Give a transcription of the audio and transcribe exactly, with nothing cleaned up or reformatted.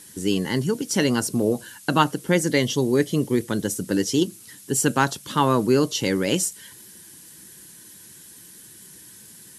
Zine, and he'll be telling us more about the Presidential Working Group on Disability, the Sabat Power Wheelchair Race,